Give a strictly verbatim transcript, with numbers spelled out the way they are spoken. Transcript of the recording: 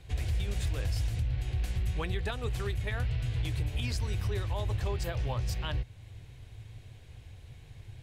A huge list. When you're done with the repair, you can easily clear all the codes at once on